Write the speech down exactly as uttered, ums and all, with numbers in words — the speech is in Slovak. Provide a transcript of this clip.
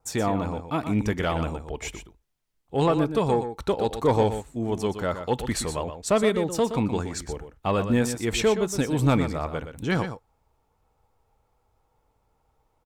racionálneho a integrálneho počtu. Ohľadne toho, kto od koho v úvodzovkách odpisoval, sa viedol celkom dlhý spor, ale dnes je všeobecne uznaný záver, že ho